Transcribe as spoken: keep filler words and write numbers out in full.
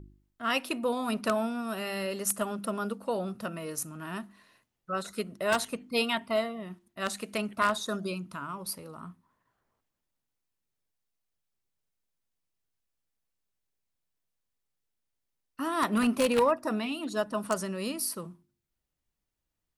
Ai, que bom. Então, é, eles estão tomando conta mesmo, né? Eu acho que, eu acho que tem até, eu acho que tem taxa ambiental, sei lá. Ah, no interior também já estão fazendo isso?